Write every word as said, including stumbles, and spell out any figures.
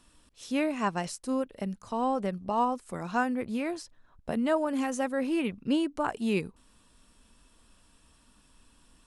Here have I stood and called and bawled for a hundred years, but no one has ever heeded me but you.